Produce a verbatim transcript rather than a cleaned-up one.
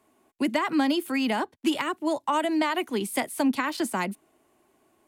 With that money freed up, the app will automatically set some cash aside